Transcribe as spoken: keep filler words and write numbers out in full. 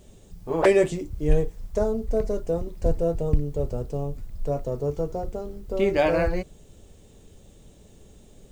Oh. Ainda aqui, e aí. Tan tan tan tan tan tan tan tan tan tan tan tan tan tan.